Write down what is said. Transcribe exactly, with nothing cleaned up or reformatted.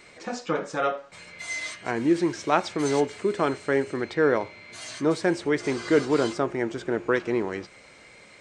Test joint setup. I am using slats from an old futon frame for material. No sense wasting good wood on something I'm just going to break anyways.